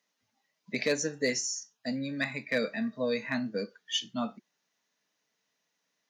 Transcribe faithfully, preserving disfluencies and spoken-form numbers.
Because of this, a New Mexico Employee Handbook should not be